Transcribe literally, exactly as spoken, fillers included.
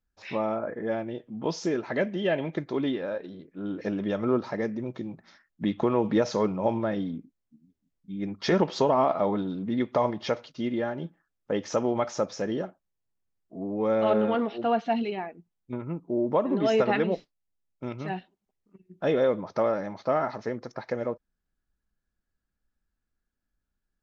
فيعني بصي الحاجات دي يعني ممكن تقولي آه، اللي بيعملوا الحاجات دي ممكن بيكونوا بيسعوا ان هم ي- ينتشروا بسرعة او الفيديو بتاعهم يتشاف كتير يعني، فيكسبوا مكسب سريع. و... اه، ان هو و... المحتوى سهل يعني، مهم. وبرضه ان هو بيستخدموا. يتعمل مهم. سهل. ايوه ايوه، المحتوى يعني محتوى حرفيا بتفتح كاميرا